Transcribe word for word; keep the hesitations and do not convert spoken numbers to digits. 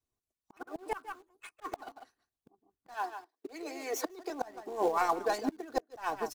미리 선입견 가지고 아 우리가 힘들겠다.